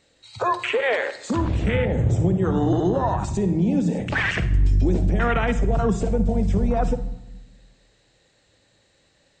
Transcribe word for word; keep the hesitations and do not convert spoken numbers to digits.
Who cares? Who cares when you're lost in music? With Paradise one oh seven point three F M.